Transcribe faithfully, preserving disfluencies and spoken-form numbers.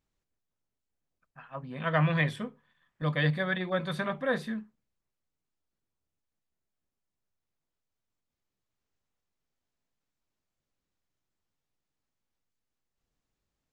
Ah, bien, hagamos eso. Lo que hay es que averiguar entonces los precios.